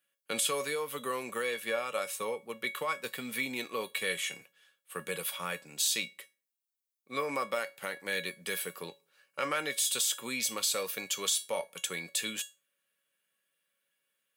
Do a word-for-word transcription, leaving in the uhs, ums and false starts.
And so the overgrown graveyard, I thought, would be quite the convenient location for a bit of hide-and-seek. Though my backpack made it difficult, I managed to squeeze myself into a spot between two